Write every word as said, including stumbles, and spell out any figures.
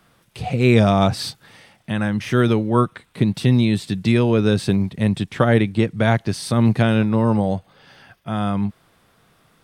chaos. And I'm sure the work continues to deal with us and, and to try to get back to some kind of normal. Um,